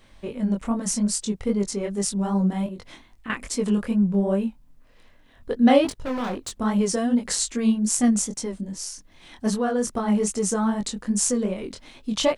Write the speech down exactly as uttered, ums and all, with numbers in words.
in the promising stupidity of this well-made, active-looking boy, but made polite by his own extreme sensitiveness, as well as by his desire to conciliate, he checked